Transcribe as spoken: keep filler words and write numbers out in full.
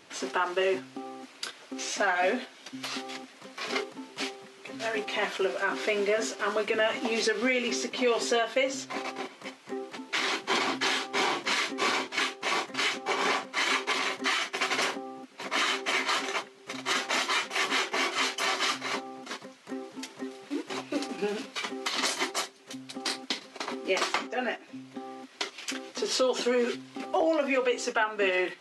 It's a bamboo. So get very careful of our fingers, and we're going to use a really secure surface. Yes, you've done it. To saw through all of your bits of bamboo.